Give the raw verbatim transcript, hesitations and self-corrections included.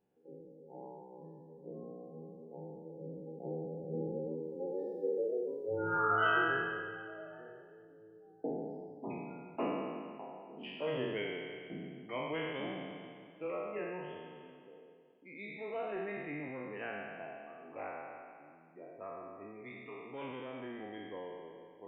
Oye, no han vuelto aún. Todavía no sé. Y, y probablemente no volverán hasta la madrugada. Ya saben, señorito, volverán de un momento a otro.